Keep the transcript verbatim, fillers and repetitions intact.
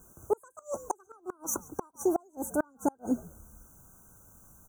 She raises strong children.